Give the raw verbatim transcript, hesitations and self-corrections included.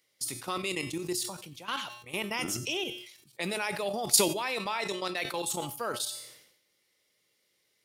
to come in and do this fucking job, man. That's mm-hmm. it. And then I go home. So why am I the one that goes home first?